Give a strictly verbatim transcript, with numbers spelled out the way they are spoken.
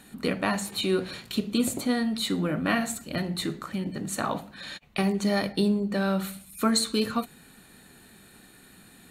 their best to keep distance, to wear masks, and to clean themselves. And uh, in the first week of